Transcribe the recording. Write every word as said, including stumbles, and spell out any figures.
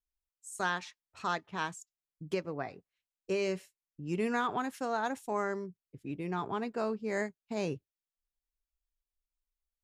slash podcast giveaway. If you do not want to fill out a form, if you do not want to go here, hey,